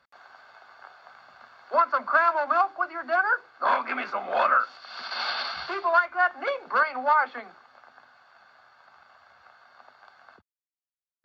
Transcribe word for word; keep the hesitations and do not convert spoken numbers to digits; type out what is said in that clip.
Want some caramel milk with your dinner? No, give me some water. People like that need brainwashing.